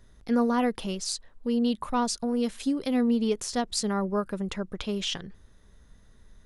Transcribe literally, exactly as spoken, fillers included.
In the latter case, we need cross only a few intermediate steps in our work of interpretation.